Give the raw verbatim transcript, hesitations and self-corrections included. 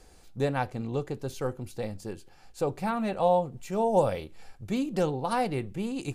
then I can look at the circumstances. So count it all joy. Be delighted. Be